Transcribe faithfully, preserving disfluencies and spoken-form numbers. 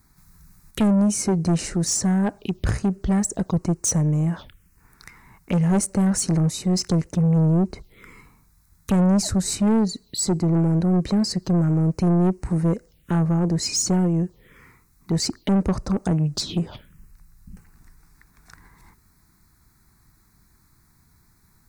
Annie se déchaussa et prit place à côté de sa mère. Elles restèrent silencieuses quelques minutes, qu'Annie, soucieuse, se demandant bien ce que maman Ténée pouvait avoir d'aussi sérieux, d'aussi important à lui dire.